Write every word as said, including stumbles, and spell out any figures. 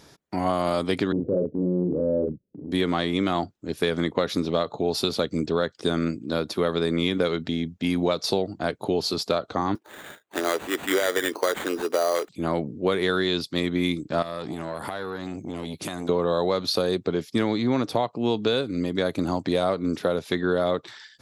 Uh, they could reach out to me uh, via my email if they have any questions about Coolsys. I can direct them uh, to whoever they need. That would be b wetzel at coolsys dot com. You know, if, if you have any questions about, you know, what areas maybe, uh, you know, are hiring, you know, you can go to our website. But if, you know, you want to talk a little bit and maybe I can help you out and try to figure out,